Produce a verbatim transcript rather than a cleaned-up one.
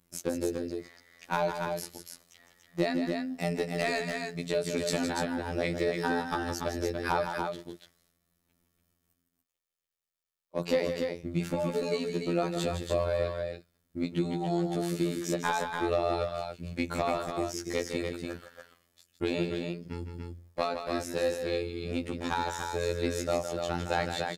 Sunday, house. Then, then, and then, then, we just return and make the unspent output. Okay, okay, before we leave the production file, we do want to fix add block because it's getting string, but instead we need to pass the list of the transactions.